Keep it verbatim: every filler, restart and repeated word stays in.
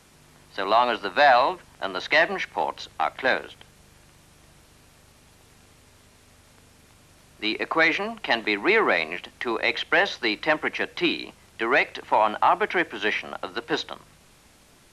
so long as the valve and the scavenge ports are closed. The equation can be rearranged to express the temperature T direct for an arbitrary position of the piston.